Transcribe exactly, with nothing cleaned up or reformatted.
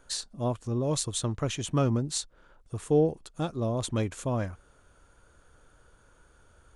After the loss of some precious moments, the fort at last made fire.